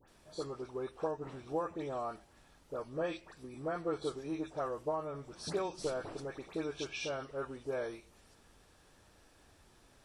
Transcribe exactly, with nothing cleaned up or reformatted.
some of the great programs he's working on, they'll make the members of the Igad Tarabanim the skill set to make a Kiddush Hashem every day.